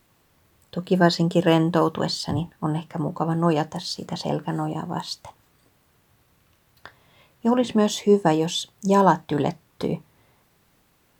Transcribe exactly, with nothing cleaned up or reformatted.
Toki varsinkin rentoutuessani on ehkä mukava nojata sitä selkänojaa vasten. Ja olisi myös hyvä, jos jalat ylettyy